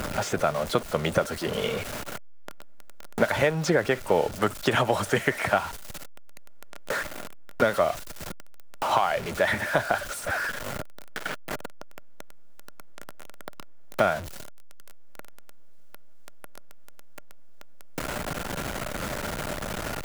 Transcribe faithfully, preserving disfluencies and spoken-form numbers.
してたのをちょっと見た時になんか返事が結構ぶっきらぼうというかなんかはいみたいなはい